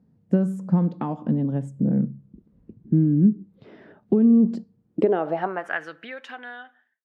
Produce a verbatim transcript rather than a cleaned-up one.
Das kommt auch in den Restmüll. Mhm. Und genau, wir haben jetzt also Biotonne,